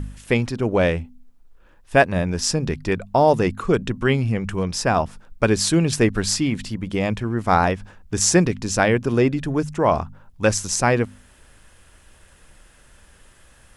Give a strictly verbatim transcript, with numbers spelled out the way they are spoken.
fainted away. Fetnah and the syndic did all they could to bring him to himself, but as soon as they perceived he began to revive, the syndic desired the lady to withdraw, lest the sight of